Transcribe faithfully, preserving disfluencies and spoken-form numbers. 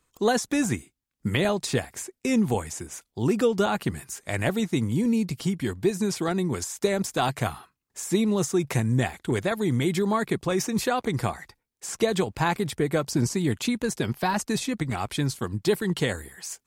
less busy. Mail checks, invoices, legal documents, and everything you need to keep your business running with Stamps dot com. Seamlessly connect with every major marketplace and shopping cart. Schedule package pickups and see your cheapest and fastest shipping options from different carriers.